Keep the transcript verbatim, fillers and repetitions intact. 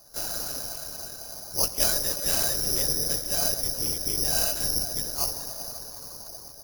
وكان ثاني المساجد بناء في الأرض.